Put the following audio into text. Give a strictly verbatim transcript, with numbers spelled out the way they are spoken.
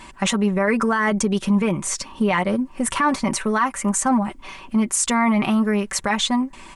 I shall be very glad to be convinced," he added, his countenance relaxing somewhat in its stern and angry expression.